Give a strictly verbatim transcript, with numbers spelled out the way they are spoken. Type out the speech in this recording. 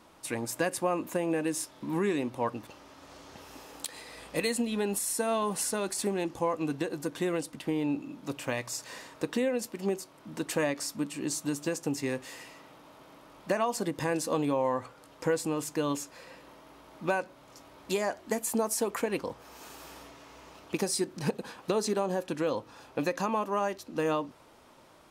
strings. That's one thing that is really important. It isn't even so so extremely important, the, the clearance between the tracks. The clearance between the tracks, which is this distance here, that also depends on your personal skills. But yeah, that's not so critical, because you, those you don't have to drill. If they come out right, they are